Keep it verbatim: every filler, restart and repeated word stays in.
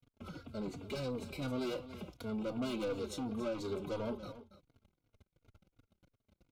and it's Gale Cavalier and Omega, the two guys that have gone on.